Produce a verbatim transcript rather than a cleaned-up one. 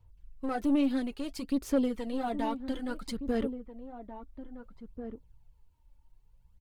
మధుమేహానికి చికిత్స లేదని ఆ డాక్టరు నాకు చెప్పారు.